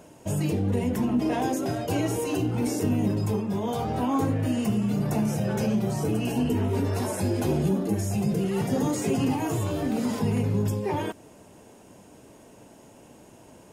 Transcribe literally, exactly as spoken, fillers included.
Si preguntas que si yo siento amor por ti, casi digo sí, casi yo casi digo sí, así me preguntas.